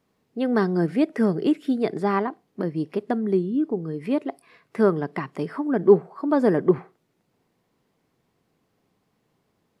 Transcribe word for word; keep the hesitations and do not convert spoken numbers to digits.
Nhưng mà người viết thường ít khi nhận ra lắm, bởi vì cái tâm lý của người viết lại thường là cảm thấy không là đủ, không bao giờ là đủ.